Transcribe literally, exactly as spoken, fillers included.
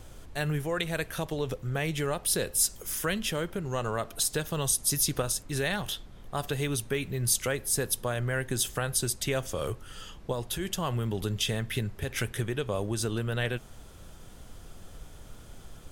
And we've already had a couple of major upsets. French Open runner-up Stefanos Tsitsipas is out after he was beaten in straight sets by America's Frances Tiafoe, while two-time Wimbledon champion Petra Kvitova was eliminated.